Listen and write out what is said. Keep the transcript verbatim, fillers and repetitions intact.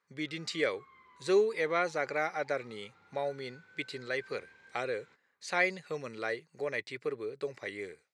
बिदिन्थियाव, जौ एबा जाग्रा आदारनि मावमिन बिथिनलाइफोर आरो साइन होमोनलाइ गनायथिफोरबो दंफायो।